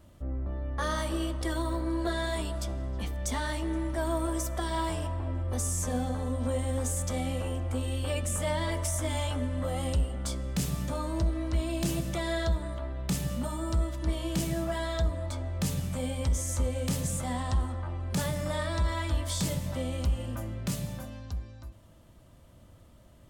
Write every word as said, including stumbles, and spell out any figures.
I don't mind if time goes by, my soul will stay the exact same weight. Pull me down, move me around, this is how my life should be.